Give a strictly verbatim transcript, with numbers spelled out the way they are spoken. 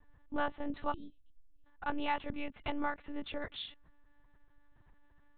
Lesson twenty. On the attributes and marks of the Church.